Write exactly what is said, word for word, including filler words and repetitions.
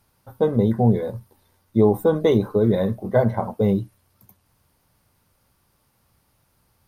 分梅公园有分倍河原古战场碑。